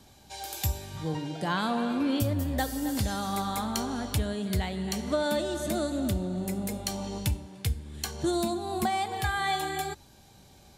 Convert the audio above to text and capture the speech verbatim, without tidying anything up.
Vùng cao nguyên đất đỏ, trời lạnh với sương mù. Thương